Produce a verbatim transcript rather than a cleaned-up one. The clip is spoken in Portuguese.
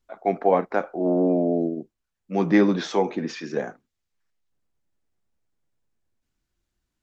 comporta o modelo de som que eles fizeram.